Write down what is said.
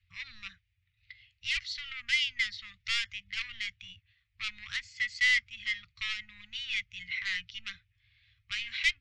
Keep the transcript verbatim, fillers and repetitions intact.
أمة يفصل بين سلطات الدولة ومؤسساتها القانونية الحاكمة، ويحدد